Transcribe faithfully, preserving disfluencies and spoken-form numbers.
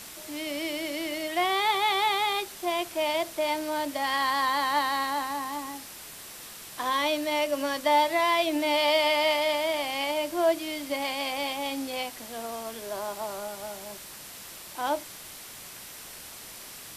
egy fekete madár. Állj meg, madár, állj meg, hogy üzenjek róla.